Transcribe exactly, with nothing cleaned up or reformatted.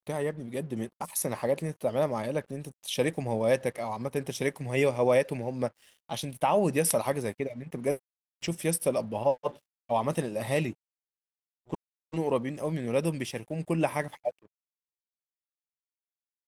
فيها يا ابني بجد من احسن الحاجات اللي انت تعملها مع عيالك ان انت تشاركهم هواياتك، او عامه انت تشاركهم هي هواياتهم هم، عشان تتعود يسطا على حاجه زي كده. ان انت بجد تشوف يسطا الابهات او عامه الاهالي يكونوا قريبين قوي من ولادهم، بيشاركوهم كل حاجه في حياتهم.